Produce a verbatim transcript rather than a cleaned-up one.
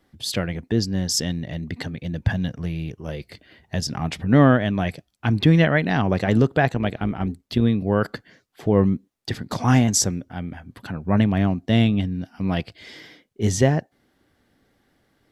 starting a business and and becoming independently, like as an entrepreneur. And like I'm doing that right now. Like I look back, I'm like I'm I'm doing work for different clients. I'm I'm kind of running my own thing, and I'm like, is that